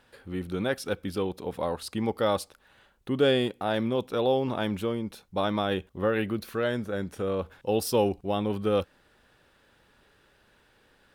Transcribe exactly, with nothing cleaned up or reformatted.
with the next episode of our Skimocast. Today I'm not alone, I'm joined by my very good friend and uh, also one of the